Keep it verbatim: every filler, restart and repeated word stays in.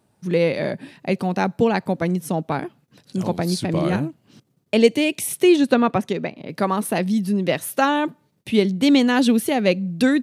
voulait euh, être comptable pour la compagnie de son père. C'est une oh, compagnie super. familiale. Elle était excitée justement parce que ben, elle commence sa vie d'universitaire, puis elle déménage aussi avec deux